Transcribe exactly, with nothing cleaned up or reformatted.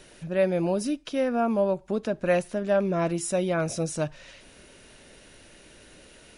Vreme muzike vam ovog puta predstavlja Marisa Jansonsa.